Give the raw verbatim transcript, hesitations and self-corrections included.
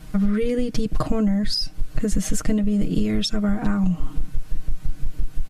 really deep corners, because this is going to be the ears of our owl.